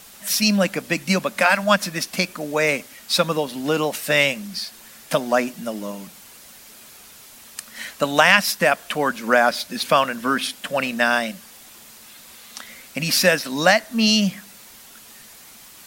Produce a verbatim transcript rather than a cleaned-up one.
seem like a big deal, but God wants to just take away some of those little things to lighten the load. The last step towards rest is found in verse twenty-nine. And he says, let me